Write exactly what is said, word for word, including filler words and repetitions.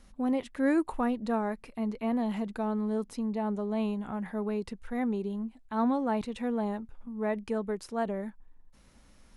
When it grew quite dark and Anna had gone lilting down the lane on her way to prayer meeting, Alma lighted her lamp, read Gilbert's letter.